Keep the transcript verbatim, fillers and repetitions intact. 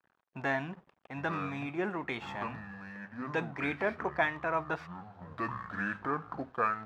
Then in the medial rotation, the greater trochanter of the the greater trochanter